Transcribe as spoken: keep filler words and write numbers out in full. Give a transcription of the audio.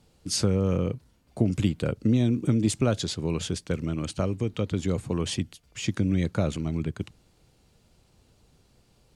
cumplită. Mie îmi displace să folosesc termenul ăsta, îl văd toată ziua folosit și când nu e cazul, mai mult decât